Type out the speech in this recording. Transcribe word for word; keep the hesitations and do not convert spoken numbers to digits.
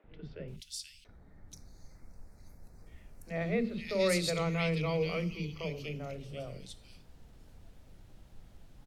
to see. Now, here's a story that I know Noel Oakey probably knows well.